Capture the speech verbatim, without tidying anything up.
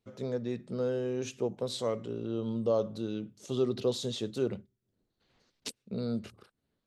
tinha dito, mas estou a pensar em mudar de fazer outra licenciatura. Hum,